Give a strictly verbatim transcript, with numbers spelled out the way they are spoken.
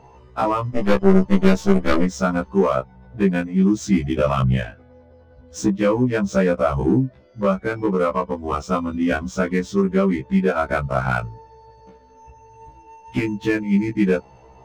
Alam tiga puluh tiga surgawi sangat kuat, dengan ilusi di dalamnya. Sejauh yang saya tahu, bahkan beberapa penguasa mendiang sage surgawi tidak akan tahan. King Chen ini tidak